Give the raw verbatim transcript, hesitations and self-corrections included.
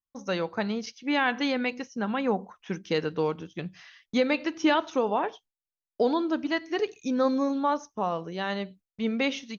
da yok. Hani hiçbir yerde yemekli sinema yok Türkiye'de doğru düzgün. Yemekli tiyatro var. Onun da biletleri inanılmaz pahalı. Yani bin beş yüz